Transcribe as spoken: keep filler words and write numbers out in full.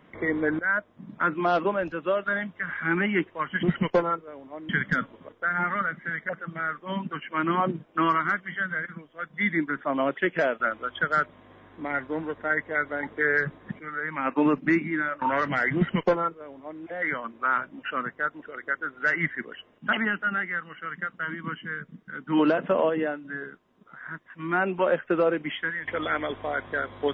ملت از مردم انتظار داریم که همه یک پارچه گوش بکنن و اونها شرکت بکنن. در هر حال از شرکت مردم دشمنان ناراحت میشن. در این روزها دیدیم رسانه‌ها چه کردن و چقدر مردم رو سعی کردن که جلوی مردم رو بگیرن، اونها رو مایوس بکنن و اونها نیان و مشارکت مشارکت ضعیفی باشه. طبیعتا اگر مشارکت قوی باشه، دولت آینده حتما با اقتدار بیشتری انشالله عمل خواهد کرد.